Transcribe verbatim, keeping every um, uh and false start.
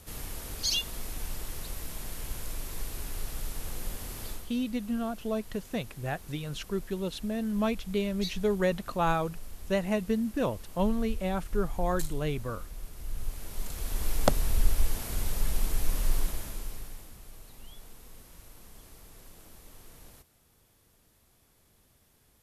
He did not like to think that the unscrupulous men might damage the Red Cloud that had been built only after hard labor.